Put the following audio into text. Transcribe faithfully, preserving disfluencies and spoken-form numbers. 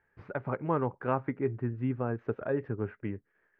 Es ist einfach immer noch grafikintensiver als das ältere Spiel.